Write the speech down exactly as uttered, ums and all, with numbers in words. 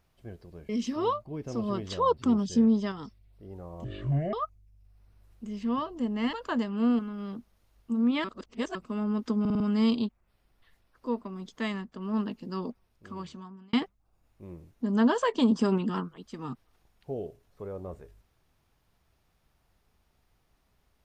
決めるってことでしょ。すごい楽しみじゃん。そう、超楽しみじゃん。いいな。でしょ。でね、中でも、あの、宮崎、熊本もね、福岡も行きたいなと思うんだけど、鹿児島もね。うん。長崎に興味があるの、一番。ほう、それはなぜ？